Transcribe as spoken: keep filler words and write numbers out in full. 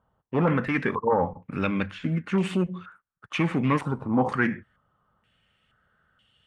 غير لما تيجي تقراه، لما تيجي تشوفه تشوفه بنظرة المخرج.